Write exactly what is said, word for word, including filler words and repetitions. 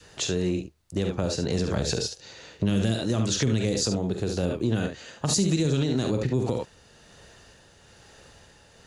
actually the other person is a racist. You know, that I'm discriminating against someone because they're, you know, I've seen videos on the internet where people have got